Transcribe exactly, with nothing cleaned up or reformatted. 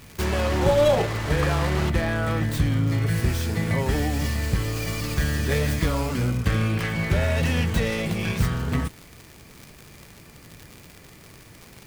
Oh! Head on down to the fishing hole. There's gonna be better days.